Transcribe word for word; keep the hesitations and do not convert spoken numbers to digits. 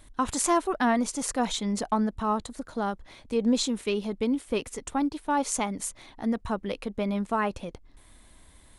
After several earnest discussions on the part of the club, the admission fee had been fixed at twenty-five cents and the public had been invited.